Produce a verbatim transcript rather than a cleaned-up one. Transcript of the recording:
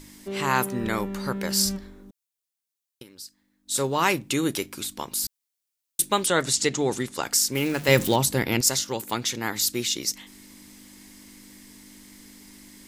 have no purpose. So why do we get goosebumps? Goosebumps are a vestigial reflex, meaning that they have lost their ancestral function in our species.